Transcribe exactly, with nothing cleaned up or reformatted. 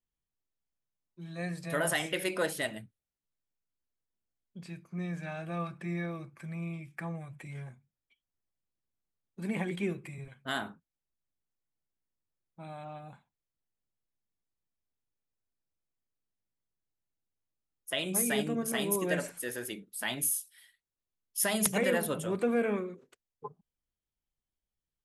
Less थोड़ा dense. Scientific question है। जितनी ज्यादा होती है उतनी कम होती है, उतनी हल्की होती है। हाँ। आ, साइंस भाई ये तो साइंस मतलब साइंस वो की तरफ वैसे। जैसे सीख साइंस, साइंस की भाई तरह सोचो। वो तो फिर